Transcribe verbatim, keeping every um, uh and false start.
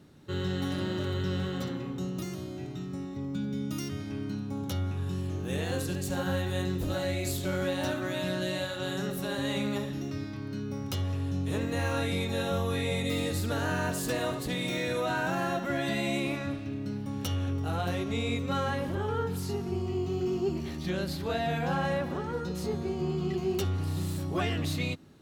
There's a time and place for every living thing, and now you know it is myself to you I bring. I need my heart to be just where I want to be when she